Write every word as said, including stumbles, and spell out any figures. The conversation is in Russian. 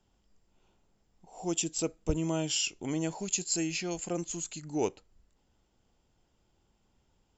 хочется понимаешь у меня хочется еще французский год